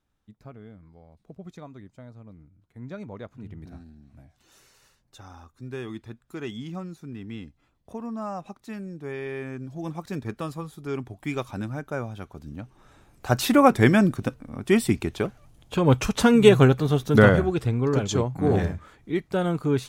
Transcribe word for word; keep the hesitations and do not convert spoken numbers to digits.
이탈은 뭐 포포비치 감독 입장에서는 굉장히 머리 아픈 음. 일입니다. 네. 자, 근데 여기 댓글에 이현수님이 코로나 확진된 혹은 확진됐던 선수들은 복귀가 가능할까요 하셨거든요. 다 치료가 되면 뛸 수 있겠죠? 저 뭐 초창기에 걸렸던 선수들은 네. 다 회복이 된 걸로 그쵸. 알고 있고 네. 일단은 그